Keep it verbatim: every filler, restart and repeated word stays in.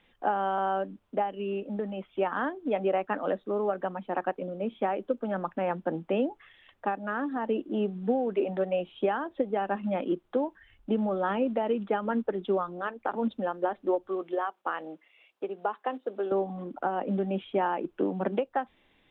uh, dari Indonesia yang dirayakan oleh seluruh warga masyarakat Indonesia itu punya makna yang penting karena Hari Ibu di Indonesia sejarahnya itu dimulai dari zaman perjuangan tahun sembilan belas dua puluh delapan. Jadi bahkan sebelum uh, Indonesia itu merdeka